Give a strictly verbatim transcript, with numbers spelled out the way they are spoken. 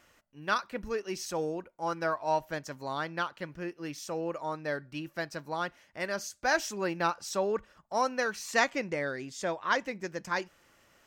not completely sold on their offensive line, not completely sold on their defensive line, and especially not sold on their secondary. So I think that the Titans